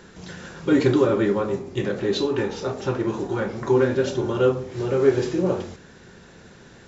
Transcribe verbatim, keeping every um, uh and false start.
But you can do whatever you want in, in that place. So there's some, some people who go and go there just to murder murder rape and steal lah.